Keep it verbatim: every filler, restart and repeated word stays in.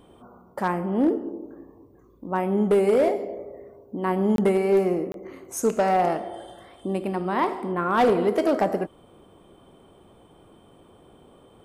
கண், வண்டு, நண்டு. சூப்பர். இன்னைக்கு நம்ம நாலு எழுத்துக்கள் கற்றுக்கிட்டோம்.